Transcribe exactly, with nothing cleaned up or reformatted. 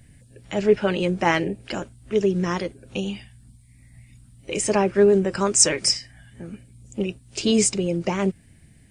Everypony and Ben got really mad at me. They said I ruined the concert. They teased me and banned me.